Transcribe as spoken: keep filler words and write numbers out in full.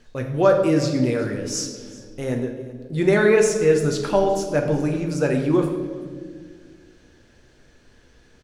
Like, what is Unarius? And Unarius is this cult that believes that a U F O